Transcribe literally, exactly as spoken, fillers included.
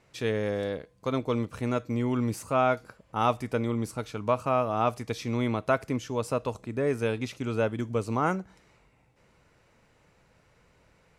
שקודם כל מבחינת ניהול משחק, אהבתי את הניהול משחק של בכר, אהבתי את השינויים הטקטיים שהוא עשה תוך כדי, זה הרגיש כאילו זה היה בדיוק בזמן.